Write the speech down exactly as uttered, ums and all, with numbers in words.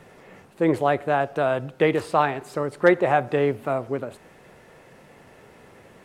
things like that, uh, data science. So it's great to have Dave uh, with us.